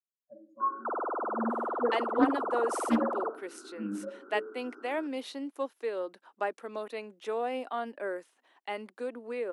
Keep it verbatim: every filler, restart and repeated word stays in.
And one of those simple Christians that think their mission fulfilled by promoting joy on earth and goodwill